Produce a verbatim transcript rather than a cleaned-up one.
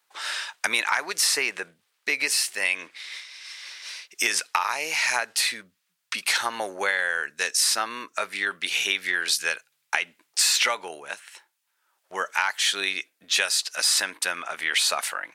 I mean, I would say the biggest thing is I had to become aware that some of your behaviors that I struggle with were actually just a symptom of your suffering.